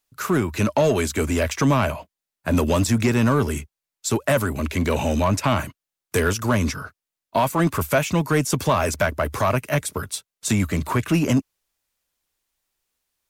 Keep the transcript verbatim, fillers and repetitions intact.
Crew can always go the extra mile, and the ones who get in early so everyone can go home on time. There's Grainger, offering professional-grade supplies backed by product experts so you can quickly and